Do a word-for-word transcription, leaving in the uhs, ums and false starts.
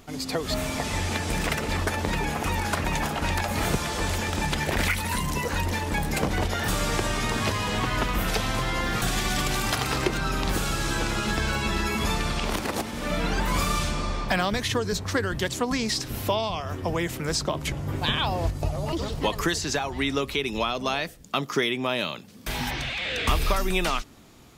And it's toast. And I'll make sure this critter gets released far away from this sculpture. Wow. While Chris is out relocating wildlife, I'm creating my own. I'm carving an octopus.